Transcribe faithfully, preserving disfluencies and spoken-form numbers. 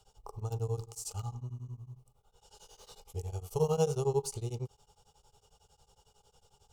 Komm mal nur zusammen, wer vor so ob's Leben